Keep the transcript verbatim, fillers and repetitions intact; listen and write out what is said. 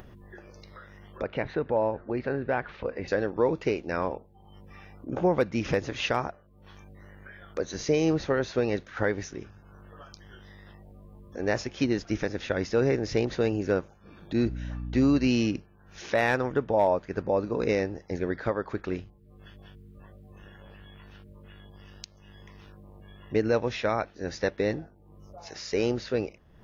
But catches the ball, waits on his back foot. He's starting to rotate now. More of a defensive shot. But it's the same sort of swing as previously. And that's the key to this defensive shot. He's still hitting the same swing. He's going to do, do the fan over the ball to get the ball to go in. And he's going to recover quickly. Mid-level shot. He's going to step in. It's the same swing.